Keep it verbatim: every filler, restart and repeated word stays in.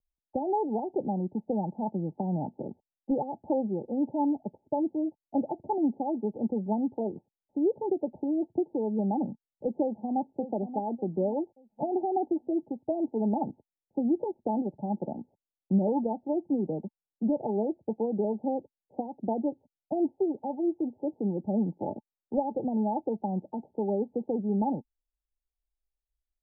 Download Rocket Money to stay on top of your finances. The app pulls your income, expenses, and upcoming charges into one place, so you can get the clearest picture of your money. It shows how much to set aside for bills and how much is safe to spend for the month, so you can spend with confidence. No guesswork needed. Get alerts before bills hit, track budgets, and see every subscription you're paying for. Rocket Money also finds extra ways to save you money.